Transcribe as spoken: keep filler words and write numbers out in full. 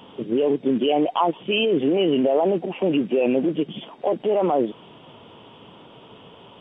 kuziya kuti ndiani, asi zvinezvi ndava nekufungidzira nekuti opera mazuva